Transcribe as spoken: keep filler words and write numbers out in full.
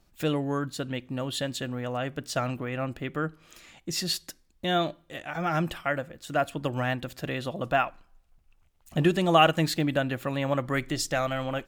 filler words that make no sense in real life but sound great on paper. It's just, you know, I'm, I'm tired of it. So that's what the rant of today is all about. I do think a lot of things can be done differently. I want to break this down and I want to